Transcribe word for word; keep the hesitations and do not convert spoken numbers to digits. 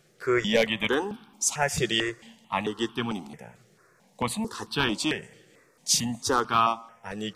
그 이야기들은 사실이 아니기 때문입니다. 그것은 가짜이지 진짜가 아니기